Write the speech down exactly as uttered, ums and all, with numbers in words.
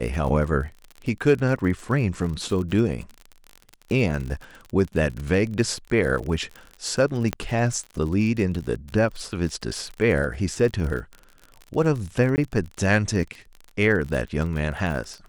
However, he could not refrain from so doing, and, with that vague despair which suddenly cast the lead into the depths of its despair, he said to her, "What a very pedantic air that young man has!"